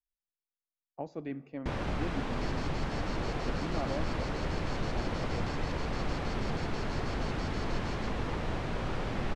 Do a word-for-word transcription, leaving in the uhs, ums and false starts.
Außerdem käme mit der